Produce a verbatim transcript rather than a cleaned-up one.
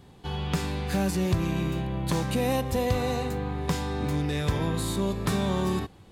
風に溶けて胸をそっと